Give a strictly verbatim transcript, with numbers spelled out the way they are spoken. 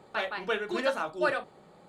ไปมึงเป็นเพื่อนเจ้าสาวกู